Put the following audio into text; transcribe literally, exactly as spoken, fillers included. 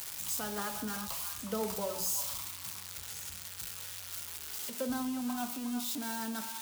sa lahat ng dough balls. Ito na yung mga finish na